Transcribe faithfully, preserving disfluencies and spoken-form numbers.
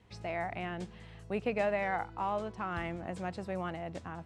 there, and we could go there all the time as much as we wanted uh,